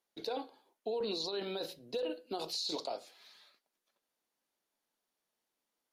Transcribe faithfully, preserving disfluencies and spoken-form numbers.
Ta ur neẓri ma tedder neɣ tesselqaf.